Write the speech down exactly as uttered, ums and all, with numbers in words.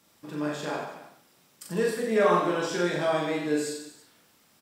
to my shop. In this video I'm going to show you how I made this